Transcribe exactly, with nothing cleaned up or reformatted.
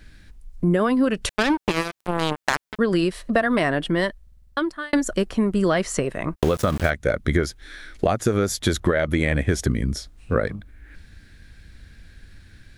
Knowing who to turn to can mean better relief, better management. Sometimes it can be life-saving. Let's unpack that, because lots of us just grab the antihistamines, right?